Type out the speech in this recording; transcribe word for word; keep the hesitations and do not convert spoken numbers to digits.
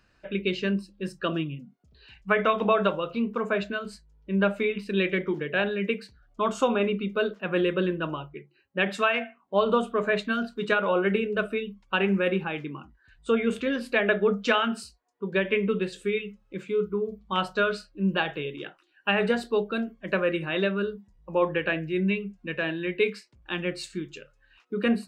applications is coming in. If I talk about the working professionals in the fields related to data analytics, not so many people available in the market. That's why all those professionals which are already in the field are in very high demand. So you still stand a good chance to get into this field if you do masters in that area. I have just spoken at a very high level about data engineering, data analytics and its future. You can